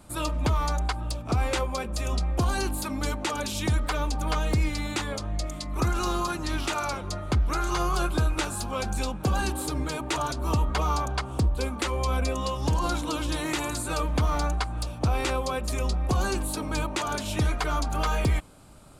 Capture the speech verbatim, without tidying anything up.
обман, а я водил пальцами по щекам твоим. Прошлого не жаль, прошлого для нас водил пальцами по губам. Ты говорила ложь, ложь не есть обман, а я водил пальцами по щекам твоим.